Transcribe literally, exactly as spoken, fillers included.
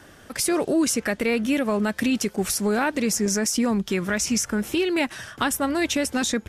Актер Усик отреагировал на критику в свой адрес из-за съемки в российском фильме. Основную часть нашей